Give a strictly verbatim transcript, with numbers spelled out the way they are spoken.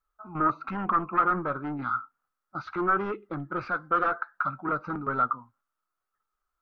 Mozkin kontuaren berdina, azken hori enpresak berak kalkulatzen duelako.